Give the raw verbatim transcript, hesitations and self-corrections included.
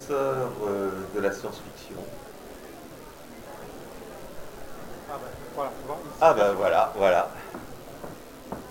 Euh, de la science-fiction. Ah ben voilà, ah ben voilà, voilà.